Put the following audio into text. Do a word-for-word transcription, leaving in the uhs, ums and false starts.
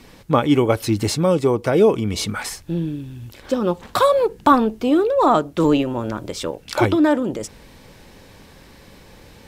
まあ、色がついてしまう状態を意味します。うん、じゃあ、あの肝斑っていうのはどういうものなんでしょう。異なるんです、はい。